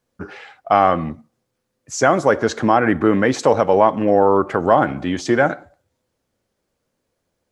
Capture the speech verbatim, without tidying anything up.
Um, it sounds like this commodity boom may still have a lot more to run. Do you see that?